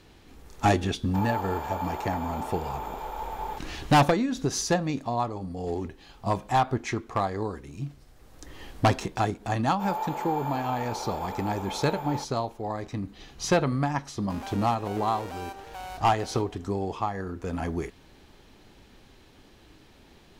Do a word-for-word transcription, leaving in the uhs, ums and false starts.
I just never have my camera on full auto. Now if I use the semi-auto mode of aperture priority, my, I, I now have control of my I S O. I can either set it myself or I can set a maximum to not allow the I S O to go higher than I wish.